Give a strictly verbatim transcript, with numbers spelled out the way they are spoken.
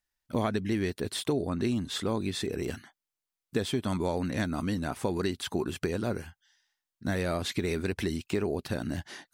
och hade blivit ett stående inslag i serien. Dessutom var hon en av mina favoritskådespelare. När jag skrev repliker åt henne